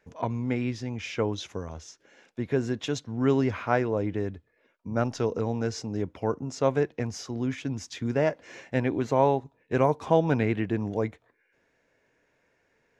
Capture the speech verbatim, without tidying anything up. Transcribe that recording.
amazing shows for us because it just really highlighted mental illness and the importance of it and solutions to that. And it was all, it all culminated in like